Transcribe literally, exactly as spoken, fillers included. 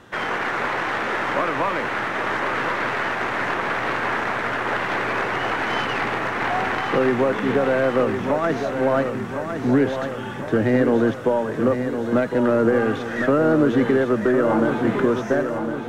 Buone volley. Tell you what, you've got to have a vice-like wrist to handle this ball. Look, McEnroe there as firm as he could ever be on that, because that